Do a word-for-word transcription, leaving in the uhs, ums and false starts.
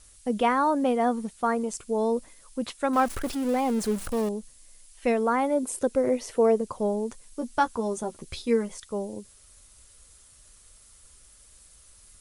A gown made of the finest wool, which from our pretty lambs we pull, fair lined slippers for the cold, with buckles of the purest gold.